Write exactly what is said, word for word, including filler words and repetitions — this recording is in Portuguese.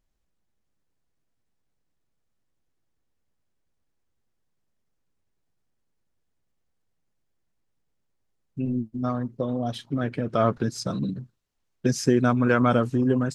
Hum, Não, então acho que não é quem eu tava pensando. Pensei na Mulher Maravilha, mas